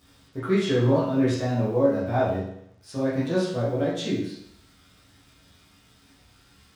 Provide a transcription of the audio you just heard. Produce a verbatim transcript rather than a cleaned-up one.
The creature won't understand a word about it, so I can just write what I choose.